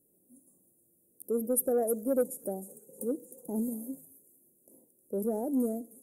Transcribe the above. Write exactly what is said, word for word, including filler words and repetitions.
To dostala od dědečka. Ano. Pořádně.